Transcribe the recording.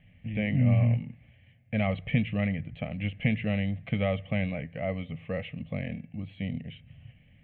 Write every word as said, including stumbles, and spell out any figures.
thing. Mm-hmm. Um, and I was pinch running at the time, just pinch running because I was playing like I was a freshman playing with seniors.